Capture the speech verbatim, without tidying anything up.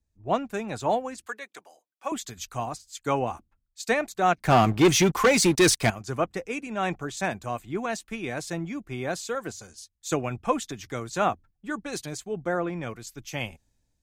One thing is always predictable. Postage costs go up. Stamps dot com gives you crazy discounts of up to eighty-nine percent off U S P S and U P S services. So when postage goes up, your business will barely notice the change.